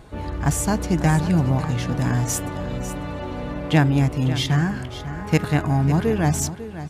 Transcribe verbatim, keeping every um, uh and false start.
از سطح دریا واقع شده است. جمعیت این شهر طبق آمار رسمی